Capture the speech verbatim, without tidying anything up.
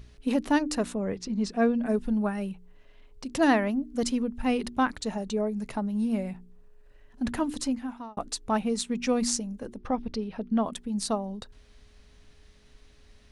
He had thanked her for it in his own open way, declaring that he would pay it back to her during the coming year, and comforting her heart by his rejoicing that the property had not been sold.